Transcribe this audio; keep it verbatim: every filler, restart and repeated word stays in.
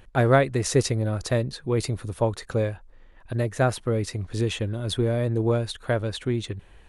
I write this sitting in our tent, waiting for the fog to clear, an exasperating position as we are in the worst crevassed region.